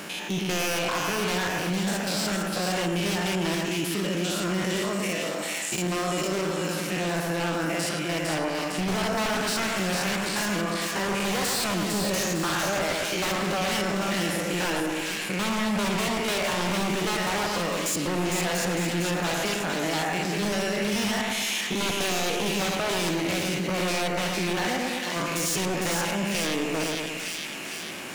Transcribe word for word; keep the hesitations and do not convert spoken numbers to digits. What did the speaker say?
y que apoya en estas personas para que vengan y disfruten no solamente del concierto, sino de todo lo que ofrece la ciudad de manera solidaria. Sin duda, todas las personas que nos están escuchando, aunque ya son súper mayores y aunque todavía no conocen el festival, que van a entender que a lo mejor un lugar para otro, supongo que será el veintiuno para la fiesta, de la veintiuno de femenina, y que apoyen este tipo de actividades, porque siempre hacen que